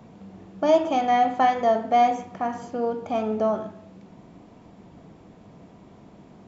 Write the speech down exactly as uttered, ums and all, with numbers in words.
where can I find the best Katsu Tendon